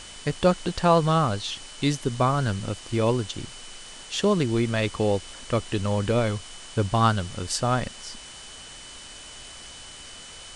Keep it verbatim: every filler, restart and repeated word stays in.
If Doctor Talmage is the Barnum of theology, surely we may call Doctor Nordau the Barnum of science.